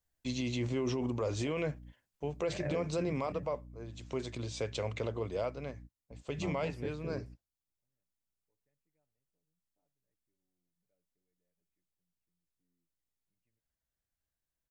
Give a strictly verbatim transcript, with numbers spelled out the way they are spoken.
de, de ver o jogo do Brasil, né? O povo parece que deu uma É, desanimada pra- depois daquele sete a um daquela goleada, né? Mas foi não, com demais mesmo, né? certeza. Porque antigamente a gente sabe, né, que o Brasil ele era tipo um time que